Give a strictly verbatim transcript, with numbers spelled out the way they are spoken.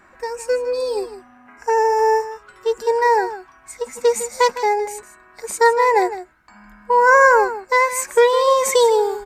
Doesn't mean. Uh, did you know? sixty seconds is a minute. Whoa, that's crazy.